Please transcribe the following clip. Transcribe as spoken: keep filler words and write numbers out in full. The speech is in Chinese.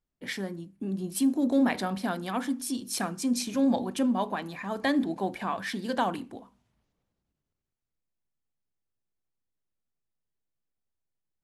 是的，你你进故宫买张票，你要是进想进其中某个珍宝馆，你还要单独购票，是一个道理不？